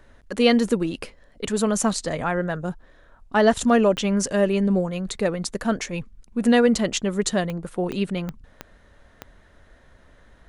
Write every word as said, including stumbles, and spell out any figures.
At the end of the week, it was on a Saturday, I remember, I left my lodgings early in the morning to go into the country, with no intention of returning before evening.